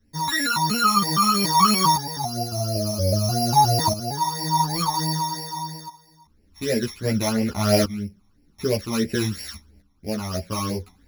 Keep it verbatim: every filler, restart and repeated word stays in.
Yeah, just run down um, two operators, one R F O,